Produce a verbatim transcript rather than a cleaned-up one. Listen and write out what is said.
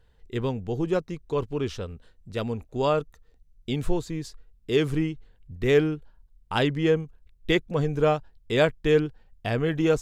এবং বহুজাতিক কর্পোরেশন যেমন quark, Infosys, every, del, IBM, take Mahindra, Airtel, অ্যামেডিয়াস